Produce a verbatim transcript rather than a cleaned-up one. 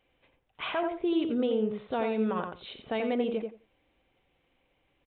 healthy means so much, so many different